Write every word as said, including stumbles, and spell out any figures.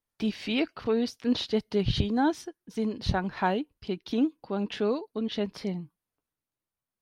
Die vier größten Städte Chinas sind Shanghai, Peking, Guangzhou und Shenzhen.